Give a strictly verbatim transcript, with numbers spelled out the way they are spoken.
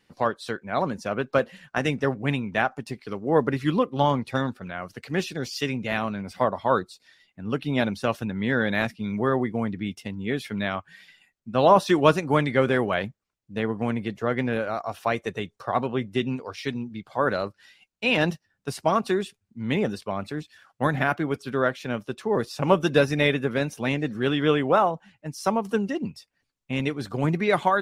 apart certain elements of it, but I think they're winning that particular war. But if you look long term from now, if the commissioner is sitting down in his heart of hearts and looking at himself in the mirror and asking, where are we going to be ten years from now? The lawsuit wasn't going to go their way. They were going to get drug into a, a fight that they probably didn't or shouldn't be part of. And the sponsors, many of the sponsors, weren't happy with the direction of the tour. Some of the designated events landed really, really well, and some of them didn't. And it was going to be a hard